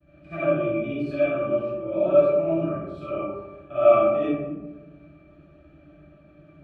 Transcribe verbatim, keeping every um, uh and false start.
kind of a unique sound in electrical. All that's pulmonary. So um, it